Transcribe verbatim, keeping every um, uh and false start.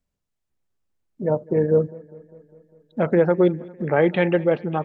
या फिर या फिर ऐसा कोई राइट हैंडेड बैट्समैन